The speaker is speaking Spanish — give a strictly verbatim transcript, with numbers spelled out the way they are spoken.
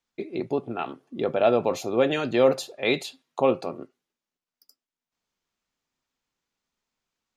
y Putnam y operado por su dueño George H. Colton.